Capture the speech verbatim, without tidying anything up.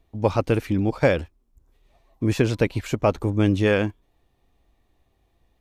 bohater filmu Her. Myślę, że takich przypadków będzie